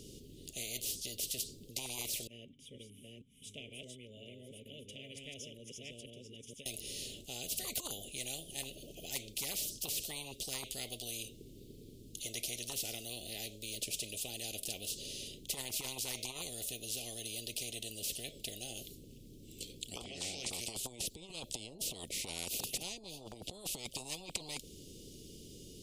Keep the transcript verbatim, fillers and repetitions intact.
It's it's just deviates from that sort of that stock formula of like, oh, time is passing, let's just act to the next thing. Uh, it's very cool, you know, and I guess the screenplay probably indicated this. I don't know. It'd be interesting to find out if that was Terrence Young's idea or if it was already indicated in the script or not. Well, like if we speed up the insert shots, the timing will be perfect, and then we can make